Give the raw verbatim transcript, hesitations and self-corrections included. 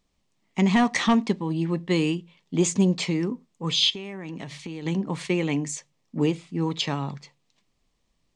and how comfortable you would be listening to or sharing a feeling or feelings with your child.